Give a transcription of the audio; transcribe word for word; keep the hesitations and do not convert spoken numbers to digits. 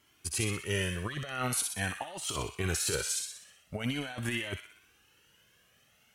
the team in rebounds and also in assists. When you have the uh,